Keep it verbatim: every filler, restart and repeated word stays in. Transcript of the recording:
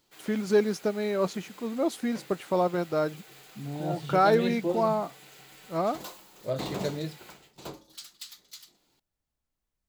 filhos, eles também, eu assisti com os meus filhos, pra te falar a verdade. Não, com o Caio e com a... Hã? Eu assisti com a minha esposa.